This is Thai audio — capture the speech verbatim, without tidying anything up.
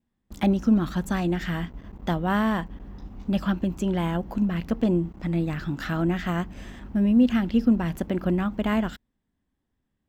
อันนี้คุณหมอเข้าใจนะคะแต่ว่าในความเป็นจริงแล้วคุณบาสก็เป็นภรรยาของเขานะคะมันไม่มีทางที่คุณบาสจะเป็นคนนอกไปได้หรอก